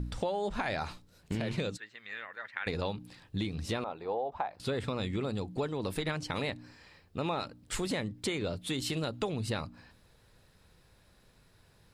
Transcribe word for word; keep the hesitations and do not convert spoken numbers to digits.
脱欧派啊，在这个最新民调调查里头领先了留欧派，所以说呢，舆论就关注的非常强烈。那么出现这个最新的动向。